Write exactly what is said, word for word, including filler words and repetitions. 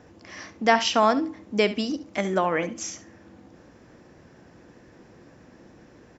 Dashawn Debi and Laurence